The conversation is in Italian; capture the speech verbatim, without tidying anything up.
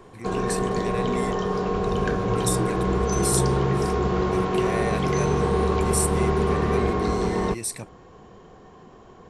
Il gioco si vedere lì eh, mi ha segnato moltissimo, perché a livello di estetica, a livello di escapismo